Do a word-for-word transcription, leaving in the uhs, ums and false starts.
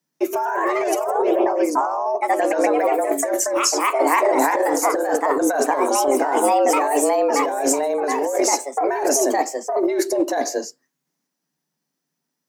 His name is Royce Madison, Texas. From Houston, Texas.